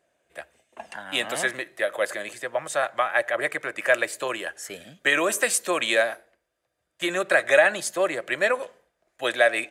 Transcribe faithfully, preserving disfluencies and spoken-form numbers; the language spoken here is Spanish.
Ah. Y entonces, me, ¿te acuerdas que me dijiste? Vamos a, va, a, habría que platicar la historia. Sí. Pero esta historia tiene otra gran historia. Primero, pues la de